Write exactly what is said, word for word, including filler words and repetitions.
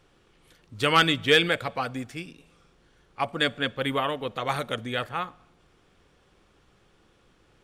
जवानी जेल में खपा दी थी, अपने अपने परिवारों को तबाह कर दिया था।